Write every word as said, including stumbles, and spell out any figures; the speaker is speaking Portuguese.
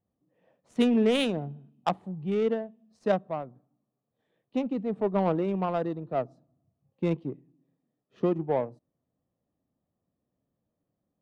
Sem lenha, a fogueira se apaga. Quem aqui tem fogão a lenha e uma lareira em casa? Quem aqui? Show de bola.